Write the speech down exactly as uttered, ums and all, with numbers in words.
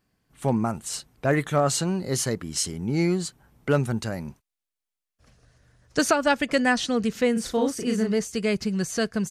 For months, Barry Clarson, S A B C News, Bloemfontein. The South African National Defence Force is investigating the circumstances